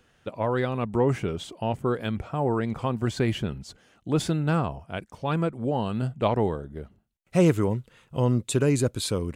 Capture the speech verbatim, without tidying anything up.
The Ariana Brocious offer empowering conversations. Listen now at climate one dot org. Hey everyone, on today's episode